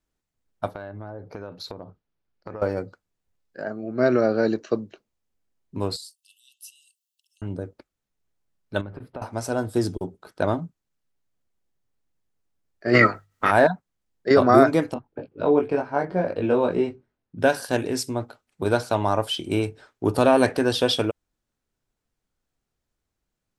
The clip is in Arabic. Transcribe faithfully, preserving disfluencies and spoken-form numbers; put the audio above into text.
هفهمها لك كده بسرعة. إيه رأيك؟ يعني وماله يا غالي، اتفضل. بص، عندك لما تفتح مثلا فيسبوك، تمام ايوه. معايا؟ ايوه اه بيقوم معاك. جاي مطلع لك الأول كده حاجة اللي هو إيه، دخل اسمك ودخل معرفش إيه، وطالع لك كده شاشة اللي